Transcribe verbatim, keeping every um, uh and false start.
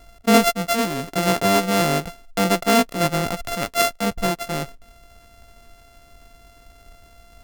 Mister G is an old maid, and a great lover of pets and poultry.